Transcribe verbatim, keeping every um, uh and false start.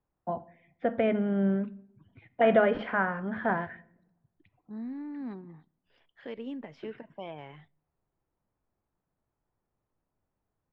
อ๋อจะเป็นไปดอยช้างค่ะอืมเคยได้ยินแต่ชื่อกาแฟ